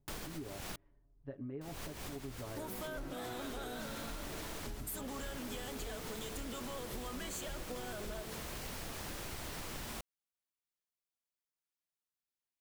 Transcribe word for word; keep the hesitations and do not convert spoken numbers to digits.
idea that male sexual desire Sungura mjanja kwenye tundu bovu wameshakwama